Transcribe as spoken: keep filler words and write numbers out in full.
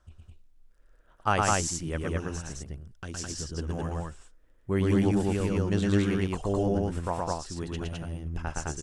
I see everlasting ices of the north, where you will feel misery, cold, and frost to which I am passive.